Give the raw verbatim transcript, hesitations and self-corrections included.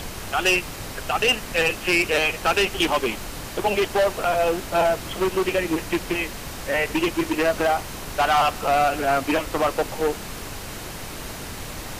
তাহলে তাদের যে তাদের কি হবে। এবং এরপর শুভেন্দু অধিকারীর নেতৃত্বে বিজেপির বিধায়করা তারা বিধানসভার পক্ষ